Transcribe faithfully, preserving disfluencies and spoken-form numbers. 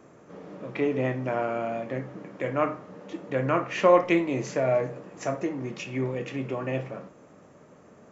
okay then uh the the not the not shore thing is uh something which you actually don't have lah